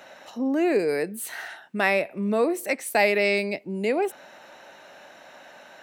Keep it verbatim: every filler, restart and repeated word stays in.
includes my most exciting, newest